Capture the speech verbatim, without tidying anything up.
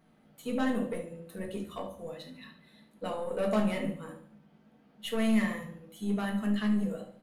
ที่บ้านหนูเป็นธุรกิจครอบครัวใช่ไหมคะแล้วแล้วตอนนี้หนูอะช่วยงานที่บ้านค่อนข้างเยอะ